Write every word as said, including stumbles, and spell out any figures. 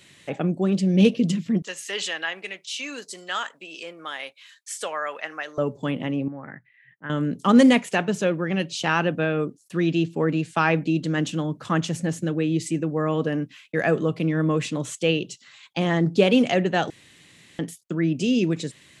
If I'm going to make a different decision, I'm going to choose to not be in my sorrow and my low point anymore. Um, on the next episode, we're going to chat about three D, four D, five D dimensional consciousness and the way you see the world and your outlook and your emotional state, and getting out of that three D, which is